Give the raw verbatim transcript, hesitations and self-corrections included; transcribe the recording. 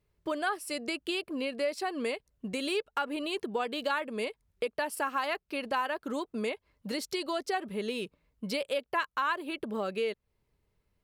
पुनः सिद्दीकीक निर्देशनमे दिलीप अभिनीत बॉडीगार्डमे एकटा सहायक किरदारक रूपमे दृष्टिगोचर भेलीह, जे एकटा आर हिट भऽ गेल।